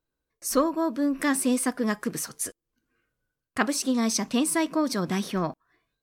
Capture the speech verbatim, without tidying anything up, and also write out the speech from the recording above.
総合文化政策学部卒。株式会社天才工場代表、